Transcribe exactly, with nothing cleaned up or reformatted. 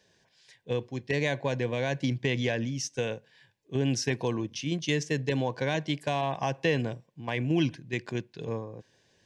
puterea cu adevărat imperialistă în secolul cinci este democratica Atenă, mai mult decât